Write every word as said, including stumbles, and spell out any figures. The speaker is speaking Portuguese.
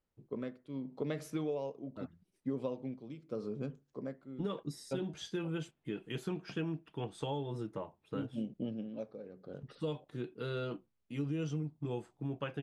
Como é que tu, como é que se deu ao- o clique? E houve algum clique, estás a ver? Como é que. Não, sempre esteve desde pequeno. Eu sempre gostei muito de consolas e tal, percebes? Uhum, uhum, ok, ok, ok. Só que eh, eu desde muito novo, como o meu pai tem